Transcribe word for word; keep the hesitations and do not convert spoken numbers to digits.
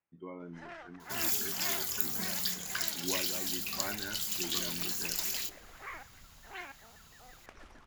situada en el extremo sureste de Guadalupana de Gran Bretaña.